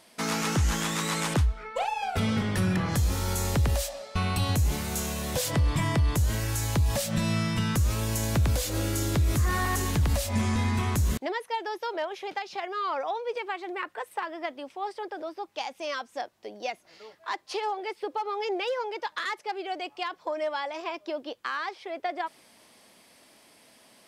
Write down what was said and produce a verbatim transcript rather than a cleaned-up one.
नमस्कार दोस्तों, मैं हूं श्वेता शर्मा और ओम विजय फैशन में आपका स्वागत करती हूँ। फर्स्ट ऑन तो दोस्तों कैसे हैं आप सब? तो यस, अच्छे होंगे, सुपर होंगे, नहीं होंगे तो आज का वीडियो देख के आप होने वाले हैं, क्योंकि आज श्वेता जो